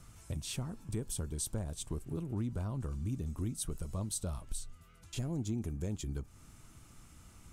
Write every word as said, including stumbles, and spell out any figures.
and sharp dips are dispatched with little rebound or meet and greets with the bump stops, challenging convention to